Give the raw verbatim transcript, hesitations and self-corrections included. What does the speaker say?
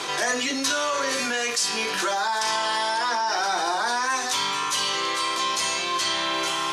and you know it makes me cry.